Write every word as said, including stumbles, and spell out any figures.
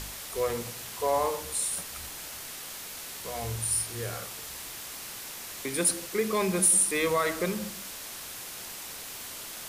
going calls forms. Yeah, you just click on this save icon